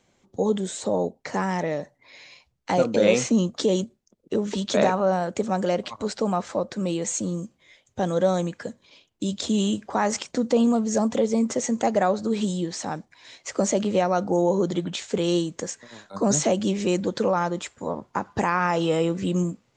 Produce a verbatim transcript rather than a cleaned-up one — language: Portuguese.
Pôr do sol, cara. Aí, é Também. assim, que aí eu vi que É. dava. Teve uma galera que postou uma foto meio assim, panorâmica, e que quase que tu tem uma visão trezentos e sessenta graus do Rio, sabe? Você consegue ver a Lagoa Rodrigo de Freitas, Aham. consegue ver do outro lado, tipo, a praia. Eu vi